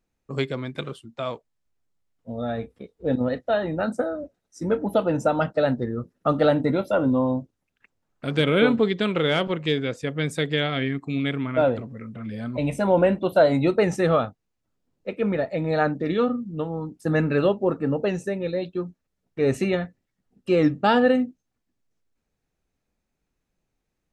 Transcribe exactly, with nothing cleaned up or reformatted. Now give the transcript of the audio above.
lógicamente el resultado. Ay, que- bueno, esta adivinanza sí me puso a pensar más que la anterior. Aunque la anterior, ¿sabes? No, La terror era un yo, poquito enredada porque te hacía pensar que era, había como un ¿sabes? hermanastro, pero en realidad no. En ese momento, ¿sabes? Yo pensé, "Joa, es que mira, en el anterior no se me enredó porque no pensé en el hecho que decía que el padre